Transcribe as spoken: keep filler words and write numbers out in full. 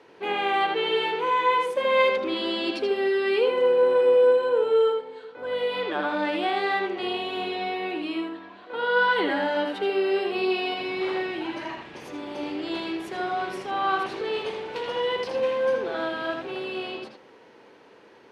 Heaven has sent me to you. When I am near you, I love to hear you singing so softly that you love me.